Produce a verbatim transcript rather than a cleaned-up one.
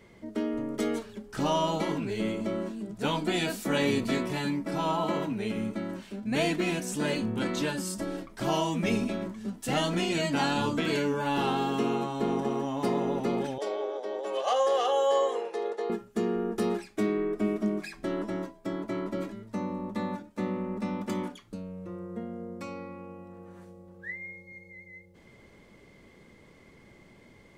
Call me, don't be afraid, you can call me. Maybe it's late, but just call me. Tell me and I'll be around.